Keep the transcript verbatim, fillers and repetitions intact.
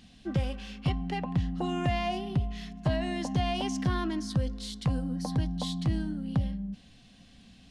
Day, hip hip hooray, Thursday is coming, switch to, switch to, yeah.